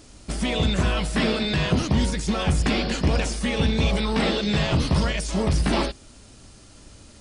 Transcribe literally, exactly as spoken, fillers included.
Feeling how I'm feeling now. Music's my escape, but it's feeling even realer now. Grassroots fuck.